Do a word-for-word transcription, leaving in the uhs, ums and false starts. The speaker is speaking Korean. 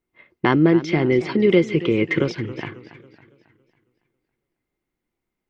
만만치 않은 선율의 세계에 들어선다.